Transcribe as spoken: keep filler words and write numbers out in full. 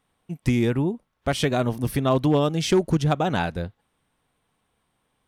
inteiro pra chegar no, no final do ano e encher o cu de rabanada.